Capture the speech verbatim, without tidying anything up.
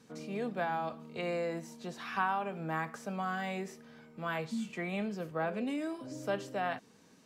to you about is just how to maximize my streams of revenue such that